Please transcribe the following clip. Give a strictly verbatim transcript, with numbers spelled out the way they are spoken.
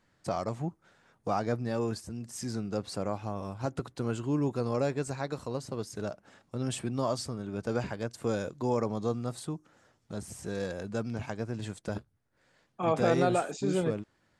تعرفه. وعجبني قوي واستنيت السيزون ده بصراحة، حتى كنت مشغول وكان ورايا كذا حاجة خلصها، بس لا. وانا مش من النوع اصلا اللي بتابع حاجات في جوه رمضان نفسه. بس آه، ده من الحاجات اللي شفتها. اه انت فعلا. ايه لا مش لا شفتوش السيزون ولا؟